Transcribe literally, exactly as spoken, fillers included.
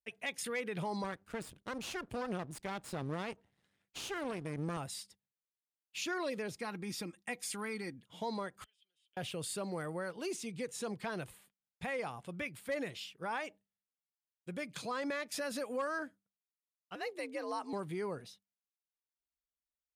like X-rated Hallmark Christmas. I'm sure Pornhub's got some, right? Surely they must. Surely there's got to be some X-rated Hallmark Christmas special somewhere where at least you get some kind of payoff, a big finish, right? The big climax, as it were. I think they'd get a lot more viewers.